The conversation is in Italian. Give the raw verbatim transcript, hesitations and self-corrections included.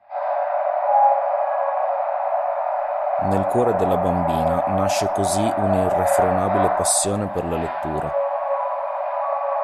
Nel cuore della bambina nasce così un'irrefrenabile passione per la lettura.